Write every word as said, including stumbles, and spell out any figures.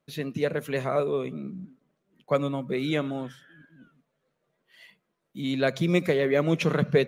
se sentía reflejado en, cuando nos veíamos, y la química, y había mucho respeto.